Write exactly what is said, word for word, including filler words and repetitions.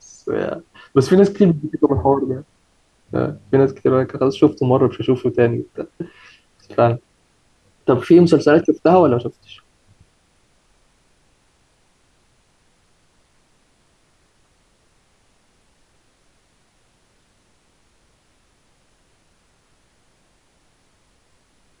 بس, بس في ناس كتير بتشتكي من الحوار ده. آه، في ناس كتير قالك خلاص شفته مرة مش هشوفه تاني وبتاع. فعلا. طب في مسلسلات شفتها ولا ما شفتش؟